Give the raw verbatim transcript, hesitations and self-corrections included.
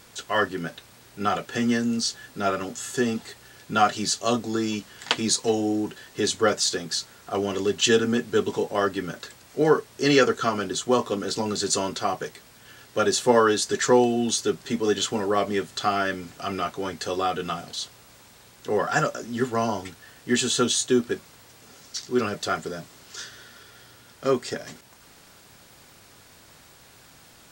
It's argument, not opinions, not I don't think, not he's ugly, he's old, his breath stinks. I want a legitimate biblical argument. Or any other comment is welcome as long as it's on topic. But as far as the trolls, the people that just want to rob me of time, I'm not going to allow denials. Or, I don't, you're wrong. You're just so stupid. We don't have time for that. Okay.